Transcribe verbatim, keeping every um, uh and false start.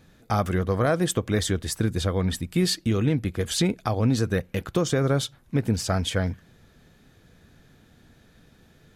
Αύριο το βράδυ, στο πλαίσιο της τρίτης αγωνιστικής, η Olympic εφ σι αγωνίζεται εκτός έδρας με την Sunshine.